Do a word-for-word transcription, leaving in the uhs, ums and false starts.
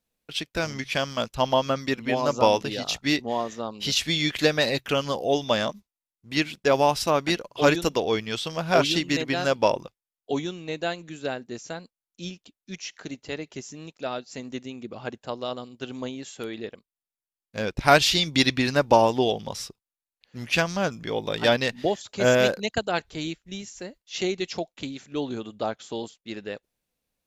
Gerçekten mükemmel. Tamamen birbirine bağlı. Muazzamdı ya. Hiçbir Muazzamdı. hiçbir yükleme ekranı olmayan bir devasa bir Oyun haritada oynuyorsun ve her şey oyun neden birbirine bağlı. oyun neden güzel desen ilk üç kritere kesinlikle abi senin dediğin gibi haritalandırmayı söylerim. Evet, her şeyin birbirine bağlı olması. Mükemmel bir olay. Hani Yani boss e, kesmek ne kadar keyifliyse şey de çok keyifli oluyordu Dark Souls birde.